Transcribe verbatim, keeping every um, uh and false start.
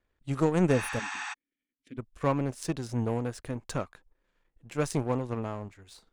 You go in there, Stumpy, to the prominent citizen known as Kentuck, addressing one of the loungers.